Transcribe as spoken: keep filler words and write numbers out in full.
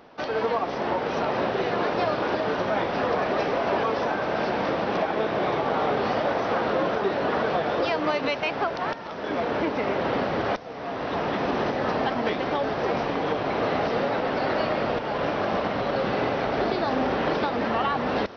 Nhiều người về tay không? Bạn về tay không?